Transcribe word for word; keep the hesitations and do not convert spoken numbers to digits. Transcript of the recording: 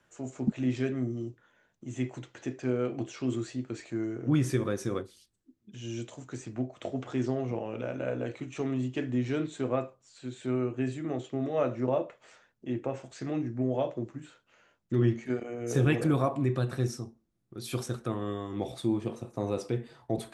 Faut, faut que les jeunes, ils, ils écoutent peut-être euh, autre chose aussi, parce que Oui, c'est vrai, c'est vrai. je trouve que c'est beaucoup trop présent. Genre, la, la, la culture musicale des jeunes se, ra- se, se résume en ce moment à du rap, et pas forcément du bon rap en plus. Oui, Donc, c'est euh, vrai que le voilà. rap n'est pas très sain sur certains morceaux, sur certains aspects. En tout